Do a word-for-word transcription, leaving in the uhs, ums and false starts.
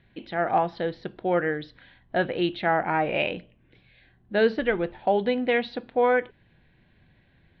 are also supporters of H R I A. Those that are withholding their support